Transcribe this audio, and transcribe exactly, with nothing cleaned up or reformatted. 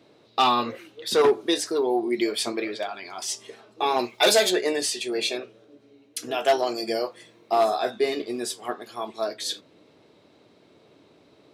Um, so basically what would we do if somebody was outing us? Um, I was actually in this situation not that long ago. Uh, I've been in this apartment complex